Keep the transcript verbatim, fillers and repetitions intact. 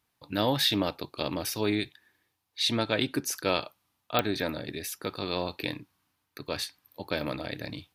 直島とか、まあそういう島がいくつかあるじゃないですか、香川県とかし岡山の間に。